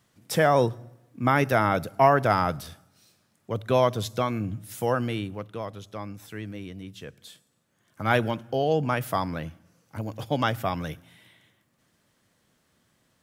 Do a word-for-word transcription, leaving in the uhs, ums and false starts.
tell my dad, our dad, what God has done for me, what God has done through me in Egypt. And I want all my family, I want all my family